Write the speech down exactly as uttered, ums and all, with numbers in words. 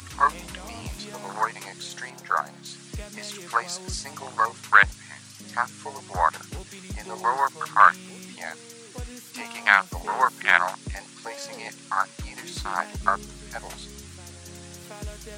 perfect means of avoiding extreme dryness is to place a single loaf bread pan, half full of water, in the lower part of the piano, taking out the lower panel and placing it on either side of the pedals.